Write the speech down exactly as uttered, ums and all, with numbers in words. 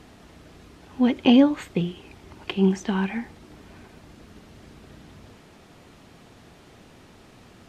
What ails thee, king's daughter?